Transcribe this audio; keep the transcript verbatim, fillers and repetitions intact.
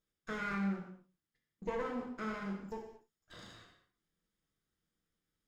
um, they don't, um, the,